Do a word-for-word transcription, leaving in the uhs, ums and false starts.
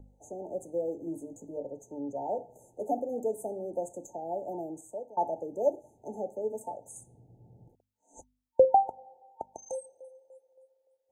it's very easy to be able to change out. The company did send me this to try, and I'm so glad that they did, and hopefully this helps.